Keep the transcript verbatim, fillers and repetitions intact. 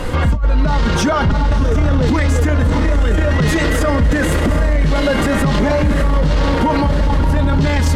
For the love of drug dealing, bricks to the ceiling, jits on display, relatives on payroll. Put my arms in a mansion.